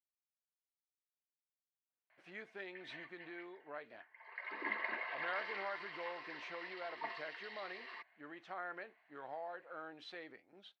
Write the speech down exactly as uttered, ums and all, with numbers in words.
A few things you can do right now. American Hartford Gold can show you how to protect your money, your retirement, your hard-earned savings.